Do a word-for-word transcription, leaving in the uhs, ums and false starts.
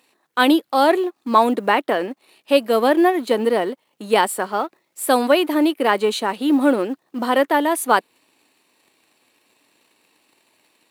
आणि earl Mountbatten हे governor general यासह संवैधानिक राजेशाही म्हणून भारताला स्वातंत्र्य